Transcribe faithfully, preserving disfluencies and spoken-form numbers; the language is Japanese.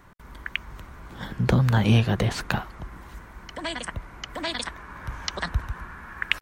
どんな映画ですか。